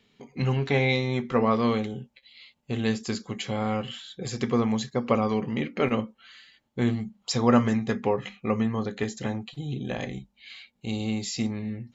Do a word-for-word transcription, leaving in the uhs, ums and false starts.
Nunca he probado el, el este, escuchar ese tipo de música para dormir, pero eh, seguramente por lo mismo de que es tranquila y, y sin,